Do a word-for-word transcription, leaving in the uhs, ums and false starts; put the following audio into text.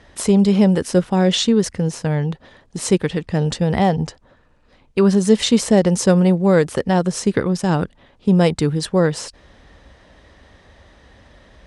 It seemed to him that so far as she was concerned, the secret had come to an end. It was as if she said in so many words that now the secret was out, he might do his worst.